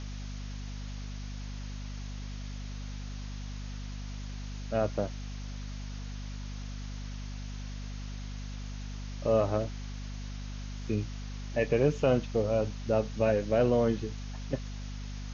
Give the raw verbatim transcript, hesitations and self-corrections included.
Ah, tá. Aham, sim. É interessante, pô. É, dá, vai, vai longe.